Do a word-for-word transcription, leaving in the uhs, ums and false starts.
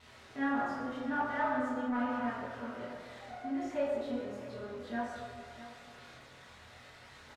Balance, but if she's not balanced, then you might even have to flip it. In this case, the chicken situation just